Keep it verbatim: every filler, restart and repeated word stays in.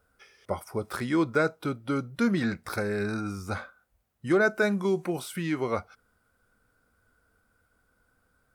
parfois trio, date de deux mille treize. Yo la Tango pour suivre.